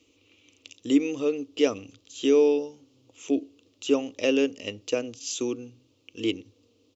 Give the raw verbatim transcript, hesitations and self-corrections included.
Lim Hng Kiang, Choe Fook Cheong Alan and Chan Sow Lin